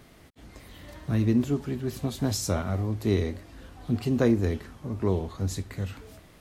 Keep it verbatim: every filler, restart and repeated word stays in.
Na i fynd rhywbryd wythnos nesaf ar ôl deg, ond cyn deuddeg o'r gloch yn sicr.